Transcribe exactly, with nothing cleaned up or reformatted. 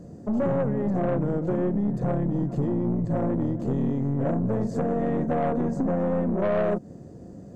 Mary had a baby, Tiny King, Tiny King, and they say that his name was